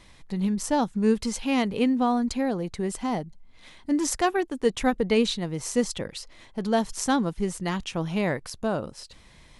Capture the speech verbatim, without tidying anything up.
and himself moved his hand involuntarily to his head, and discovered that the trepidation of his sisters had left some of his natural hair exposed.